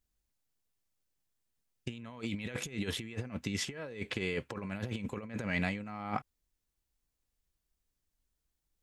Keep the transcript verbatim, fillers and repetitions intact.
Sí, no, y mira que yo sí vi esa noticia de que por lo menos aquí en Colombia también hay una